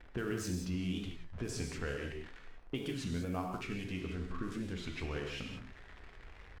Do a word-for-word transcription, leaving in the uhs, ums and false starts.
There is indeed this in trade. It gives women an opportunity of improving their situation.